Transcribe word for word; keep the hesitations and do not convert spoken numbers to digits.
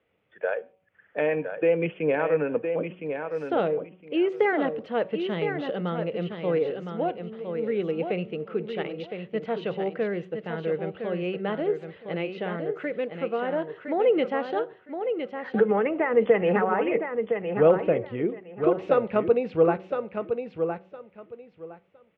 today. And they're missing out on an appointment. So, is there an appetite for change among employers? What really, if anything, could change? Natasha Hawker is the founder of Employee Matters, an H R and recruitment provider. Morning, Natasha. Morning, Natasha. Good morning, Dan and Jenny. How are you? Dan and Jenny. Well, thank you. Could some companies relax? Some companies relax. Some companies relax.